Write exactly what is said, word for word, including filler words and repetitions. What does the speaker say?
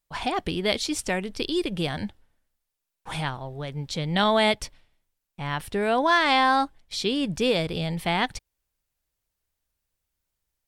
happy that she started to eat again. Well, wouldn't you know it? After a while, she did, in fact,